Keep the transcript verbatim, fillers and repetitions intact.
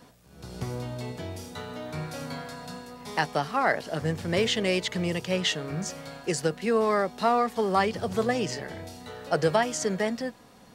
At the heart of information age communications is the pure, powerful light of the laser, a device invented